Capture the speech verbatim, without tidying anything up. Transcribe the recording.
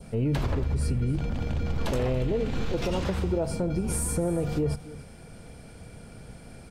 meio que eu consegui. É, eu tô na configuração de insana aqui, assim.